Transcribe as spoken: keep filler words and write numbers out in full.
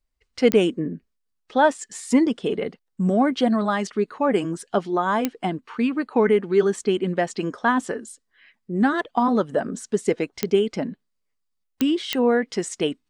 to Dayton, plus syndicated, more generalized recordings of live and pre-recorded real estate investing classes, not all of them specific to Dayton. Be sure to stay